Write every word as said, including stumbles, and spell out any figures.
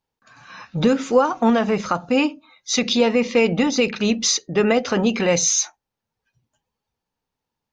Deux fois on avait frappé, ce qui avait fait deux éclipses de maître Nicless.